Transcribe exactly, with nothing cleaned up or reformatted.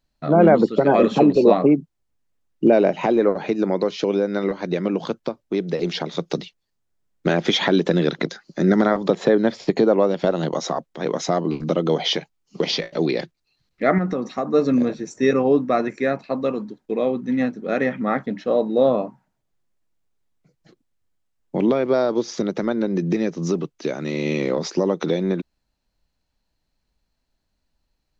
أو لا ما لا، بس يبصش انا لحوار الحل الشغل الصعب. الوحيد، لا لا، الحل الوحيد لموضوع الشغل ده ان الواحد يعمل له خطه ويبدا يمشي على الخطه دي. ما فيش حل تاني غير كده، انما انا هفضل سايب نفسي كده، الوضع فعلا هيبقى صعب، هيبقى صعب لدرجه وحشه، وحشه قوي يعني. يا عم أنت بتحضر الماجستير أهو، بعد كده هتحضر الدكتوراه والدنيا هتبقى أريح معاك إن شاء الله. والله بقى بص، نتمنى ان الدنيا تتظبط يعني، واصله لك، لان